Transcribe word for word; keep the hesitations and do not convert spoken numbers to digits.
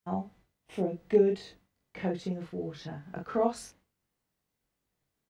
Now for a good coating of water across